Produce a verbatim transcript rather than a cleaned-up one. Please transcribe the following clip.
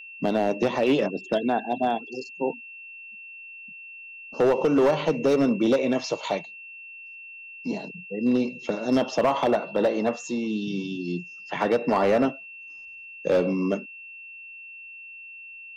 ما انا دي حقيقة، بس انا انا هو كل واحد دايما بيلاقي نفسه في حاجة، يعني فاهمني. فانا بصراحة لا بلاقي نفسي في حاجات معينة. أم،